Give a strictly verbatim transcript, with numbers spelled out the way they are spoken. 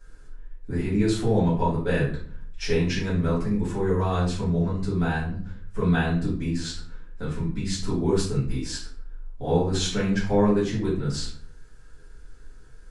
The hideous form upon the bed, changing and melting before your eyes from woman to man, from man to beast, then from beast to worse than beast, all this strange horror that you witness,